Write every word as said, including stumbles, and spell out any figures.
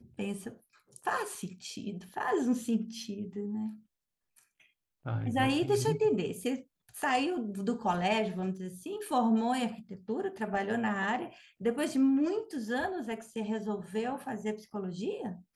pensa, faz sentido, faz um sentido, né? Ai, Mas aí, deixa eu entender, você saiu do colégio, vamos dizer assim, formou em arquitetura, trabalhou na área, depois de muitos anos é que você resolveu fazer psicologia?